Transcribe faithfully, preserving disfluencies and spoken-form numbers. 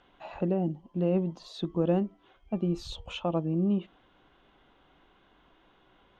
Ḥlan lɛibd n Segran ad yesseqcer di nnif.